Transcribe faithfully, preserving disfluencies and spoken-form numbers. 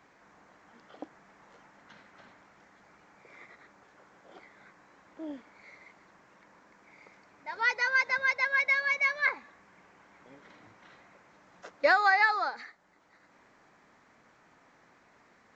Давай, давай, давай, давай, давай, давай. Яла, яла.